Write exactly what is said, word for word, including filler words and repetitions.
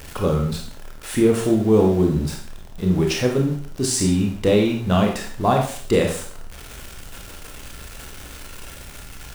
cloned, fearful whirlwind, in which heaven, the sea, day, night, life, death,